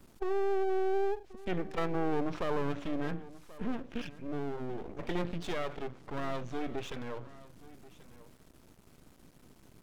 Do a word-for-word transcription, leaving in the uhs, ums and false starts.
Ele tá no, no salão assim, né? No, naquele anfiteatro com a Zoe Deschanel.